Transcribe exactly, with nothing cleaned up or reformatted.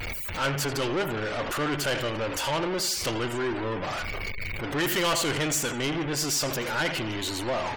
I'm to deliver a prototype of an autonomous delivery robot. The briefing also hints that maybe this is something I can use as well.